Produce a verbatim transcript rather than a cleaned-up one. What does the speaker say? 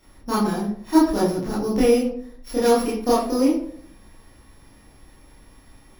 Mama, how pleasant that will be, said Elsie thoughtfully.